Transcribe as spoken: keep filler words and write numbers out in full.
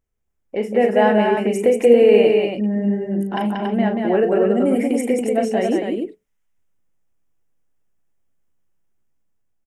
Es verdad, me dijiste que... mm, ay, no me acuerdo. ¿Dónde me dijiste que ibas a ir?